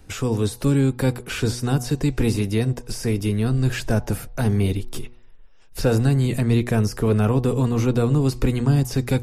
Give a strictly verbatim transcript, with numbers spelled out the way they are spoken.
шел в историю как шестнадцатый президент Соединенных Штатов Америки. В сознании американского народа он уже давно воспринимается как